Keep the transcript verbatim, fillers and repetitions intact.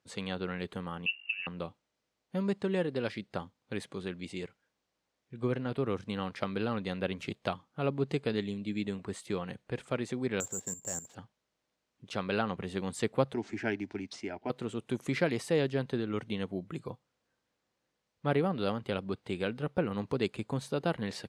segnato nelle tue mani, andò. È un bettoliere della città, rispose il visir. Il governatore ordinò a un ciambellano di andare in città, alla bottega dell'individuo in questione, per far eseguire la sua sentenza. Il ciambellano prese con sé quattro ufficiali di polizia, quattro sottufficiali e sei agenti dell'ordine pubblico. Ma arrivando davanti alla bottega, il drappello non poté che constatarne il